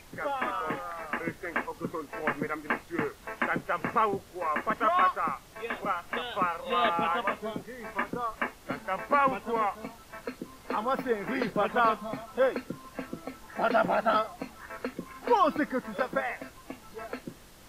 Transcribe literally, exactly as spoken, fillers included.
Mesdames et messieurs, t'entends pas ou quoi? Pata pata, pata pata, t'entends pas ou quoi? À moi c'est oui, pata, hey, pata pata. Bon, c'est que tu t'appelles.